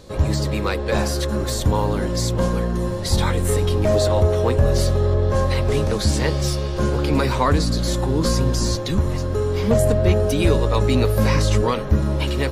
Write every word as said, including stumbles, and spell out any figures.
It used to be my best grew smaller and smaller. I started thinking it was all pointless. It made no sense. Working my hardest at school seems stupid. What's the big deal about being a fast runner? Making